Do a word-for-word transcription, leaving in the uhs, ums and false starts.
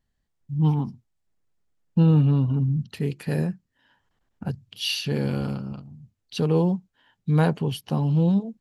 हम्म हम्म हम्म हम्म, ठीक है। अच्छा, चलो मैं पूछता हूँ।